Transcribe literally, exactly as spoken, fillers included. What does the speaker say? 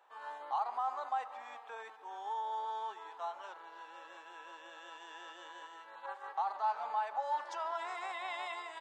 Арманым ай түйт ойғаңыр, ардағым ай болчу